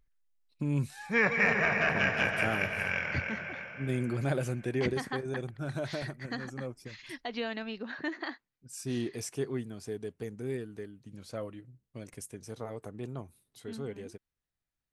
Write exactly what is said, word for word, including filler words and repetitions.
Mm, complicado. Ninguna de las anteriores puede ser. No, no es una opción. Ayuda a un amigo. Sí, es que, uy, no sé, depende del, del dinosaurio con el que esté encerrado también, no. Eso, eso debería Ujú. ser.